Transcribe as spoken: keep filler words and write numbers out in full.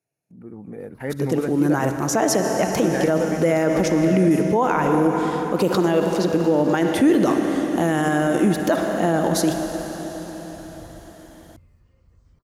telefonen i nærheten av seg, så jeg, jeg tenker at det personen lurer på er jo, ok, kan jeg for eksempel gå meg en tur da, uh, ute, uh, og så ikke